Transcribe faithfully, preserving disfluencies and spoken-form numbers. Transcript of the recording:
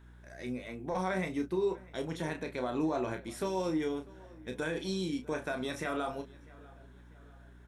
En, en, vos sabés, en YouTube hay mucha gente que evalúa los episodios, entonces, y pues también se habla mucho